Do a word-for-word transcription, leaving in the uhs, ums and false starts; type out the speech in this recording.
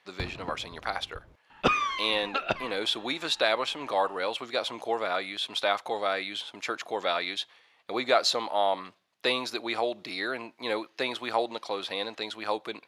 the vision of our senior pastor. And, you know, so we've established some guardrails. We've got some core values, some staff core values, some church core values, and we've got some um, things that we hold dear, and, you know, things we hold in the closed hand and things we hope in,